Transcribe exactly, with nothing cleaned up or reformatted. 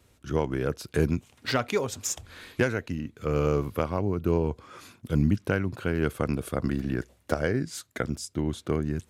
Ja, jetzt. En Jackie Osms. Ja, Jackie, äh, wir haben da eine Mitteilung gekriegt von der Familie Theis. Kannst du es da jetzt